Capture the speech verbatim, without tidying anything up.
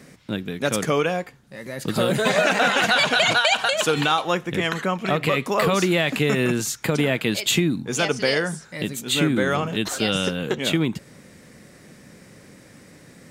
Like the That's Kodak. Kodak? Yeah, that's Kodak. So not like the camera company? Okay, but close. Kodiak is Kodiak is it, chew. Is that yes, a bear? It is. It's, is chew. There a bear on it? It's yes. uh, yeah. chewing.